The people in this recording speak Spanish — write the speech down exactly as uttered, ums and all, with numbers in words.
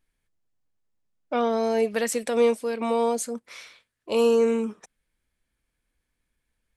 Ay, Brasil también fue hermoso. Em,